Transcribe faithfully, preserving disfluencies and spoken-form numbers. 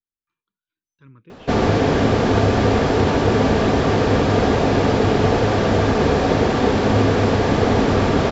Tanmateix,